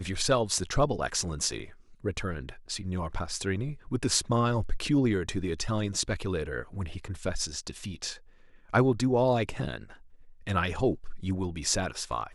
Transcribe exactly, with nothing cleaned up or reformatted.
"Give yourselves the trouble, Excellency," returned Signor Pastrini, with the smile peculiar to the Italian speculator when he confesses defeat. "I will do all I can, and I hope you will be satisfied."